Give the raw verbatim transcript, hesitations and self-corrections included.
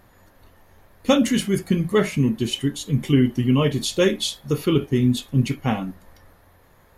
Countries with congressional districts include the United States, the Philippines, and Japan.